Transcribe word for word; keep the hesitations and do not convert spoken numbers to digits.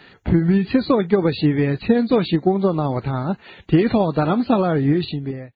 부미 최소 교부시베 천조시 공존나오타 데이터 다람살라 유신베